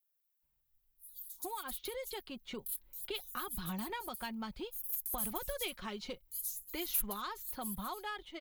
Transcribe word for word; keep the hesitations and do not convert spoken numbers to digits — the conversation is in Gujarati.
હું આશ્ચર્યચકિત છું કે આ ભાડાના મકાનમાંથી પર્વતો દેખાય છે. તે શ્વાસ થંભાવનાર છે!